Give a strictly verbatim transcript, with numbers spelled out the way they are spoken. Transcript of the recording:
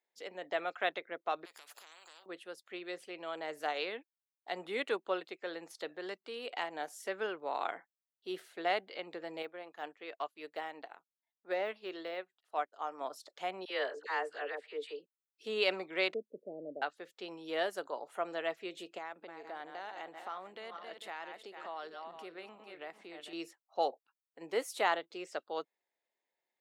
in the Democratic Republic of Congo, which was previously known as Zaire, and due to political instability and a civil war, he fled into the neighboring country of Uganda, where he lived for almost ten years as a refugee. He emigrated to Canada fifteen years ago from the refugee camp in Uganda and founded a charity called Giving Refugees Hope. And this charity supports